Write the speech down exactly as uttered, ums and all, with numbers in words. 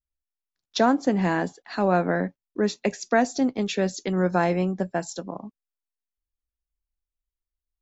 Johnson has, however, re- expressed an interest in reviving the festival.